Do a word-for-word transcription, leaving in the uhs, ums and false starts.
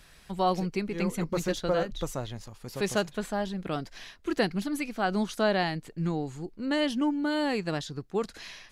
Houve algum Sim, tempo e tenho eu, sempre eu muitas saudades. De passagem só. Foi só, foi de, só passagem. de passagem, pronto. Portanto, mas estamos aqui a falar de um restaurante novo, mas no meio da Baixa do Porto.